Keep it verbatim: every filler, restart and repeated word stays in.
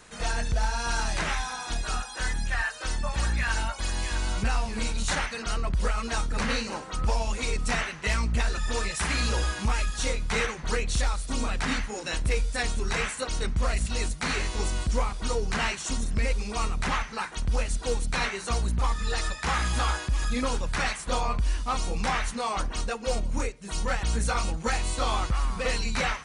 Northern California. Now I'm eating shotgun on a brown out Camino. Ball head tatted down California stilo. Mic check, ghetto break, shouts to my people that take time to lace up them priceless vehicles. Drop low, nice shoes, make them wanna pop like West Coast guy is always popping like a pop tart. You know the facts, dog. I'm from Oxnard that won't quit this rap cause I'm a rap star. Belly out.